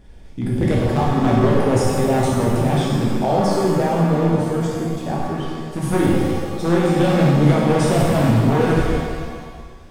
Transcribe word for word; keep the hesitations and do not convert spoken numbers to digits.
You can pick up a copy of my book, Blessed Chaos World Cash. You can also download the first three chapters for free. So ladies and gentlemen, we got more stuff coming. More